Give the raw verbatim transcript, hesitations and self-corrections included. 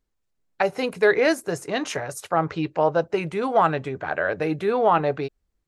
I think there is this interest from people that they do want to do better. They do want to be